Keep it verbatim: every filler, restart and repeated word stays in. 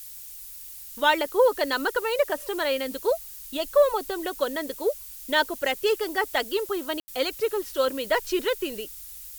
వాళ్లకు ఒక నమ్మకమైన కస్టమర్ అయినందుకు, ఎక్కువ మొత్తంలో కొన్నందుకు నాకు ప్రత్యేకంగా తగ్గింపు ఇవ్వని ఎలక్ట్రికల్ స్టోర్ మీద చిర్రెత్తింది.